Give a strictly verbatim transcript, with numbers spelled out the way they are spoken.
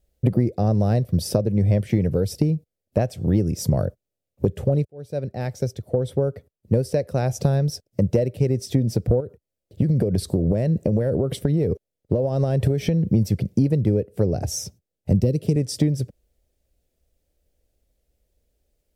degree online from Southern New Hampshire University? That's really smart. With twenty-four seven access to coursework, no set class times, and dedicated student support, you can go to school when and where it works for you. Low online tuition means you can even do it for less. And dedicated student support